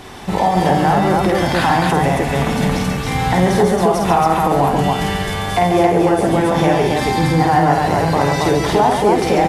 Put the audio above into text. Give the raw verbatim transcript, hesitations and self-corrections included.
on a number of different kinds of activities, and this was the most powerful one, and yet it wasn't real heavy, and I liked that part too. Plus the attack